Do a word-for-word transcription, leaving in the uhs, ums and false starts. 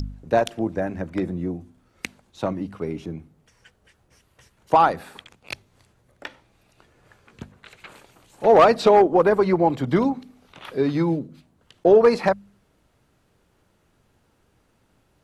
That would then have given you some equation five. All right, so whatever you want to do, uh, you always have